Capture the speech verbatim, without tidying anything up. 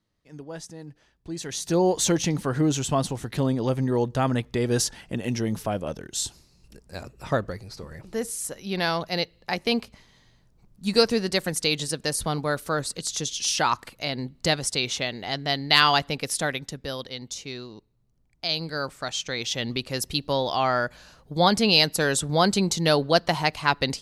In the West End, police are still searching for who is responsible for killing eleven-year-old Dominic Davis and injuring five others. Uh, heartbreaking story. This, you know, and it. I think you go through the different stages of this one where first it's just shock and devastation. And then now I think it's starting to build into anger, frustration, because people are wanting answers, wanting to know what the heck happened